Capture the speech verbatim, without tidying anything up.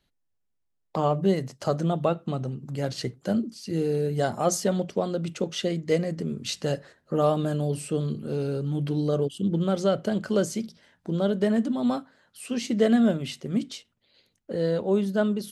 Abi tadına bakmadım gerçekten. Ee, yani Asya mutfağında birçok şey denedim. İşte ramen olsun, e, noodle'lar olsun. Bunlar zaten klasik. Bunları denedim ama sushi denememiştim hiç. Ee, o yüzden bir